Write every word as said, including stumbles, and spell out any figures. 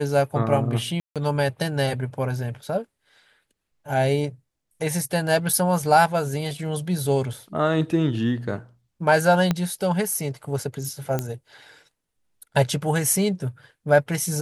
precisar comprar um Ah, bichinho, o nome é tenebre, por exemplo, sabe? Aí, esses tenebres são as larvazinhas de uns besouros. ah, entendi, cara. Mas além disso, tem um recinto que você precisa fazer. Aí, tipo, o recinto vai precisar